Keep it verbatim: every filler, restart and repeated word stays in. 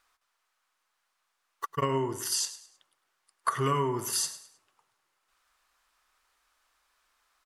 clothes, clothes.